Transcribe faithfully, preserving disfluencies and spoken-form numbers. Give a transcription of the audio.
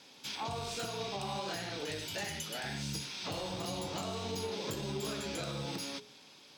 All so tall and with that crack. Ho, ho, ho, who would go?